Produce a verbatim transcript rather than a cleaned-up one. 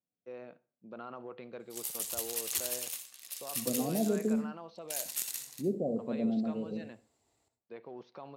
बनाना boating करके कुछ होता है, वो होता है। तो आपको एंजॉय करना ना वो सब है। ये क्या होता है? भाई उसका मुझे ना देखो, उसका